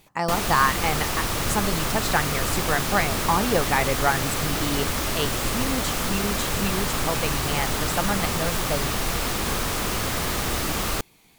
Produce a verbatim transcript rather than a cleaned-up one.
I love that. And something you touched on here, super important. Audio guided runs can be a huge, huge, huge helping hand for someone that knows that they